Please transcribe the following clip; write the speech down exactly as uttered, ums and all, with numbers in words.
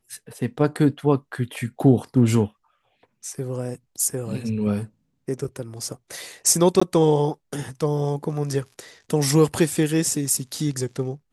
C'est pas que toi que tu cours toujours. C'est vrai, c'est vrai. Mm, ouais. C'est totalement ça. Sinon, toi, ton, ton, comment dire, ton joueur préféré, c'est, c'est qui exactement?